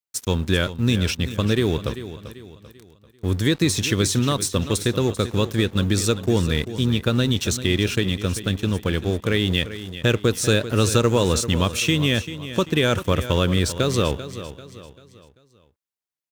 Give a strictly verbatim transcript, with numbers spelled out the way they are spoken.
для нынешних фонариотов. В две тысячи восемнадцатом, после того, как в ответ на беззаконные и неканонические решения Константинополя по Украине эр пэ цэ разорвала с ним общение, патриарх Варфоломей сказал: